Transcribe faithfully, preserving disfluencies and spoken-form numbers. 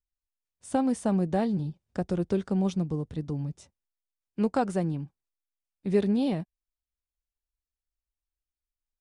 Самый-самый дальний, который только можно было придумать. Ну как за ним? Вернее,